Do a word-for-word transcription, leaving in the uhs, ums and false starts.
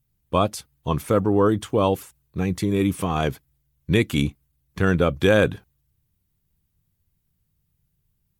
But on February twelfth, nineteen eighty-five, Nicky turned up dead.